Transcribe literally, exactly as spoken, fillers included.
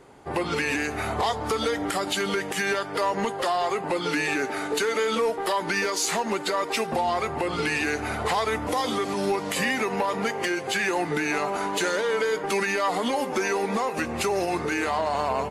ਬੱਲੀਏ ਅੱਤ ਲੇਖਾਂ ਚ ਲਿਖਿਆ ਕੰਮਕਾਰ ਬੱਲੀਏ ਜਿਹੜੇ ਲੋਕਾਂ ਦੀਆਂ ਸਮਝਾਂ ਚੋਂ ਬਾਹਰ ਬੱਲੀਏ ਹਰ ਪਲ ਨੂੰ ਅਖੀਰ ਮੰਨ ਕੇ ਜਿਉਂਦੇ ਆ ਜਿਹੜੇ ਦੁਨੀਆ ਹਲਾਉਂਦੇ ਉਹਨਾਂ ਵਿੱਚੋਂ ਹੁੰਦੇ ਆ।